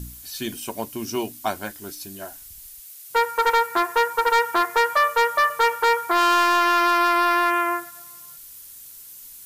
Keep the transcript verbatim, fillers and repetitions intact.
s'ils seront toujours avec le Seigneur.